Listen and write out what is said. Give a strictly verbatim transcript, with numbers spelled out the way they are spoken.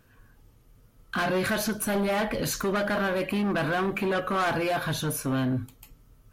Harri-jasotzaileak esku bakarrarekin berrehun kiloko harria jaso zuen.